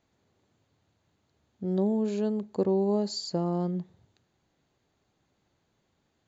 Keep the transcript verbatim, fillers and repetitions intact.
нужен круассан